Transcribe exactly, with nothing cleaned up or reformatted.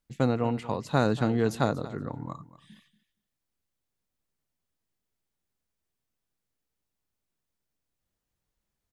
份的这种炒菜的，像粤菜的这种吗？